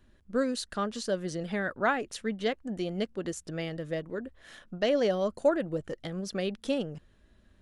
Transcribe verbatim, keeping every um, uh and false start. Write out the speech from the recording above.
Bruce, conscious of his inherent rights, rejected the iniquitous demand of Edward. Baliol accorded with it and was made king.